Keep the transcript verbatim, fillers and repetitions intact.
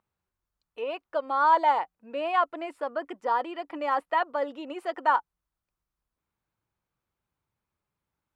एह् कमाल ऐ! में अपने सबक जारी रक्खने आस्तै बलगी निं सकदा।